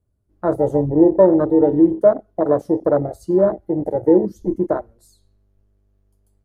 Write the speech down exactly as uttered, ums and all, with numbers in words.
Es desenvolupa una dura lluita per la supremacia entre déus i titans.